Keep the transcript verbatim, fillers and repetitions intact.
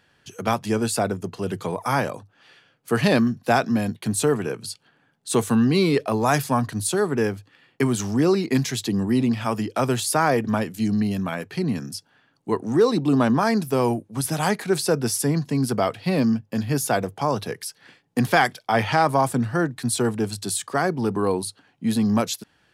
about the other side of the political aisle. For him, that meant conservatives. So for me, a lifelong conservative, it was really interesting reading how the other side might view me and my opinions. What really blew my mind, though, was that I could have said the same things about him and his side of politics. In fact, I have often heard conservatives describe liberals using much the